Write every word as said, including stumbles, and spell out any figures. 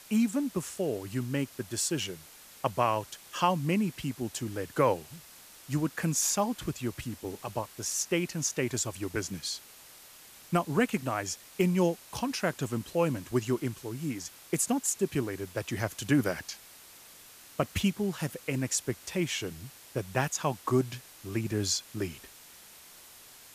Even before you make the decision about how many people to let go, you would consult with your people about the state and status of your business. Now, recognize in your contract of employment with your employees, it's not stipulated that you have to do that. But people have an expectation that that's how good leaders lead.